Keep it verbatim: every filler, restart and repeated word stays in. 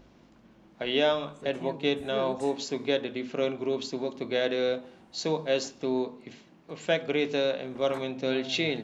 A young advocate now hopes to get the different groups to work together so as to affect greater environmental change.